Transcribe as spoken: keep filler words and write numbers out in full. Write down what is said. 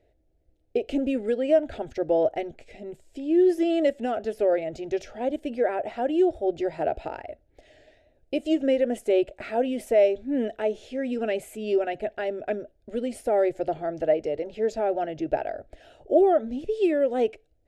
it can be really uncomfortable and confusing, if not disorienting, to try to figure out, how do you hold your head up high? If you've made a mistake, how do you say, hmm, I hear you and I see you and I can, I'm, I'm really sorry for the harm that I did, and here's how I want to do better. Or maybe you're like